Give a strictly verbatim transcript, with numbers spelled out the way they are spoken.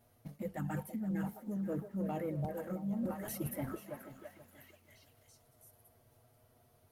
eta Bartzelona Futbol Klubaren barruan hasi zen.